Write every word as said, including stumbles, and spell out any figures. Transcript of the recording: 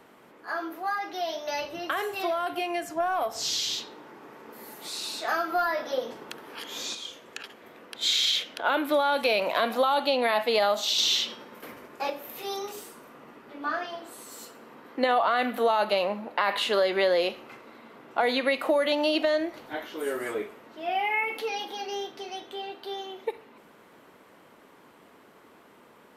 I'm vlogging. I just I'm said... vlogging as well. Shh. Shh. I'm vlogging. Shh. Shh. I'm vlogging. I'm vlogging, Raphael. Shh. I think Mommy's... No, I'm vlogging, actually, really. Are you recording even? Actually or really? Here, kitty, kitty, kitty, kitty.